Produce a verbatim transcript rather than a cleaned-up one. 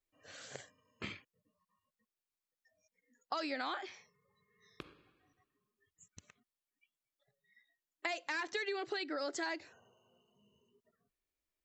Oh, you're not? Hey, after, do you want to play Gorilla Tag?